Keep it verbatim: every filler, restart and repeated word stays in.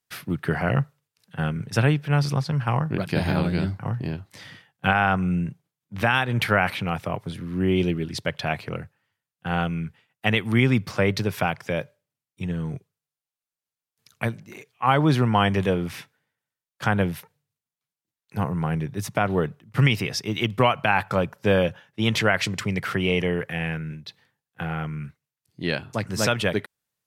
Rutger Hauer. Um, is that how you pronounce his last name? Hauer? Rutger Hauer, yeah. Hauer? Yeah. Um, that interaction I thought was really, really spectacular. Um, and it really played to the fact that, you know, I I was reminded of kind of, not reminded, it's a bad word, Prometheus. It, it brought back like the the interaction between the creator and um, yeah, like the like subject. The